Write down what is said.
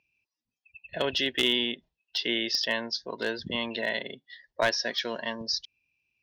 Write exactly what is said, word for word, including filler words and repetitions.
L G B T stands for lesbian, gay, bisexual and straight.